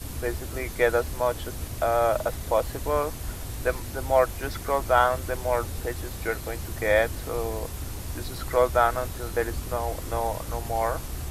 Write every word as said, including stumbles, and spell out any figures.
basically get as much as, uh, as possible. The, the more you scroll down, the more pages you're going to get, so just scroll down until there is no no no more.